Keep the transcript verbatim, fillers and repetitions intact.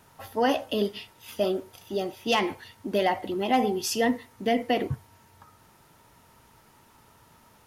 Fue el Cienciano de la Primera División del Perú.